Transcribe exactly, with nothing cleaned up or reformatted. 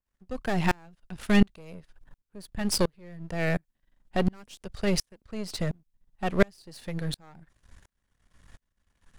The book I have, a friend gave, whose pencil here and there had notched the place that pleased him, at rest his fingers are.